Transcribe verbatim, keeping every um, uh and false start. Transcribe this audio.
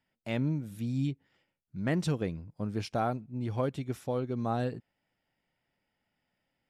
M wie Mentoring. Und wir starten die heutige Folge mal